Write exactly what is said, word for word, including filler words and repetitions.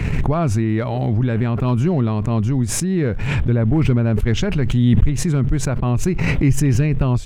québécoise. Et on, vous l'avez entendu, on l'a entendu aussi euh, de la bouche de Mme Fréchette, là, qui précise un peu sa pensée et ses intentions